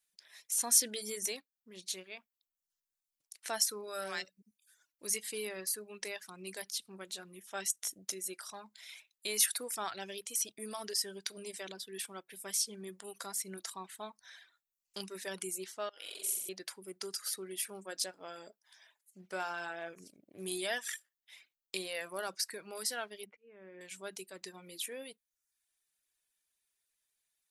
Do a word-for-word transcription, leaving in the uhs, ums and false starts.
sensibilisés, je dirais, face aux, heu, Ouais. aux effets, heu, secondaires, enfin négatifs, on va dire néfastes des écrans et surtout, enfin, la vérité, c'est humain de se retourner vers la solution la plus facile, mais bon, quand c'est notre enfant, on peut faire des efforts et essayer de trouver d'autres solutions, on va dire, heu, bah, meilleures et heu, voilà, parce que moi aussi, la vérité, heu, je vois des cas devant mes yeux